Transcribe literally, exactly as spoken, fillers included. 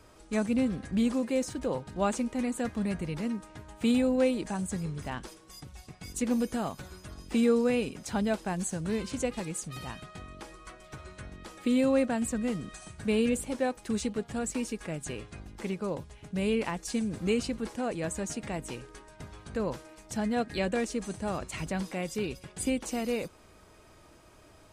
여기는 미국의 수도 워싱턴에서 보내드리는 브이오에이 방송입니다. 지금부터 브이오에이 저녁 방송을 시작하겠습니다. 브이오에이 방송은 매일 새벽 두 시부터 세 시까지, 그리고 매일 아침 네 시부터 여섯 시까지, 또 저녁 여덟 시부터 자정까지 세 차례